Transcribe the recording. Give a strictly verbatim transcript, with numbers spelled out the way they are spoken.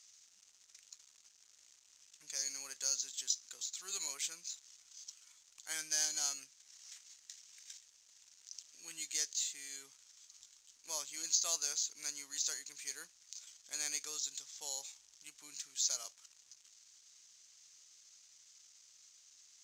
Okay, and then what it does is just goes through the motions. And then, um, when you get to, well, you install this, and then you restart your computer, and then it goes into full Ubuntu setup.